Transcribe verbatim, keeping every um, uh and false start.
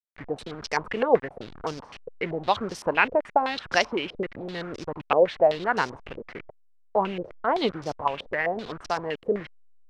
die das nämlich ganz genau wissen. Und in den Wochen bis zur Landtagswahl spreche ich mit ihnen über die Baustellen der Landespolitik. Und eine dieser Baustellen, und zwar eine ziemlich